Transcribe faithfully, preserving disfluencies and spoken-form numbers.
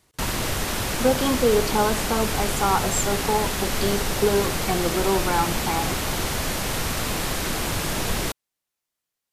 Looking through the telescope, I saw a circle, a deep blue, and a little round planet.